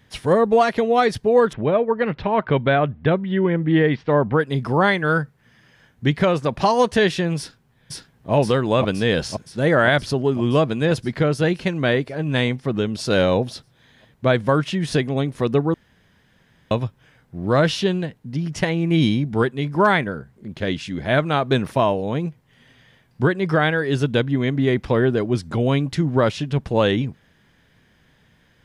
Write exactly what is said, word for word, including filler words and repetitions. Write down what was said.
For Black and White Sports, well, we're going to talk about W N B A star Brittney Griner because the politicians, oh, they're loving this. They are absolutely loving this because they can make a name for themselves by virtue signaling for the release of Russian detainee Brittney Griner. In case you have not been following, Brittney Griner is a W N B A player that was going to Russia to play